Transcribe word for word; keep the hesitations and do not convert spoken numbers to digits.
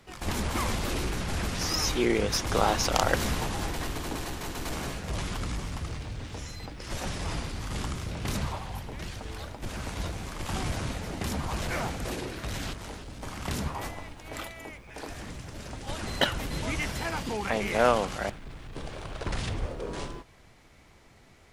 Serious glass art. I know, right?